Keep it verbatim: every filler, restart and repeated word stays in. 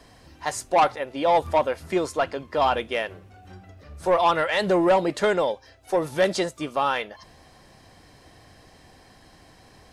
has sparked and the All-Father feels like a god again. For honor and the realm eternal, for vengeance divine,